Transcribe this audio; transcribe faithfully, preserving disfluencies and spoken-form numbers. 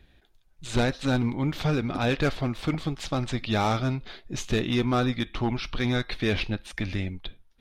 Seit seinem Unfall im Alter von fünfundzwanzig Jahren ist der ehemalige Turmspringer querschnittsgelähmt.